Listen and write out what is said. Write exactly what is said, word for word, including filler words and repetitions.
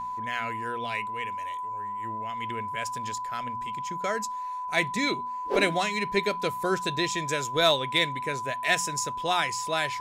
now you're like, wait a minute, you want me to invest in just common Pikachu cards? I do, but I want you to pick up the first editions as well, again, because the essence supply slash